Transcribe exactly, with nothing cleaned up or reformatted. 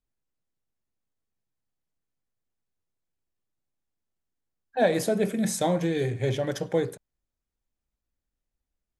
É, isso é a definição de região metropolitana.